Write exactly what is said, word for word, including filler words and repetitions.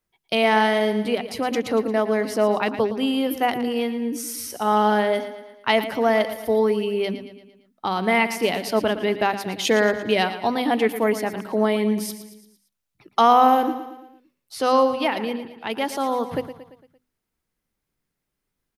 And yeah, two hundred token doubler, so I believe that means uh, I have Colette fully uh, maxed. Yeah, just open up big box to make sure. Yeah, only one hundred forty-seven coins. Um, so yeah, I mean, I guess I'll quick...